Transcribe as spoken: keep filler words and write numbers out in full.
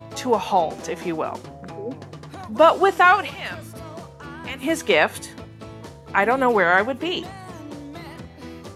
to a halt, if you will. Mm-hmm. But without him and his gift, I don't know where I would be.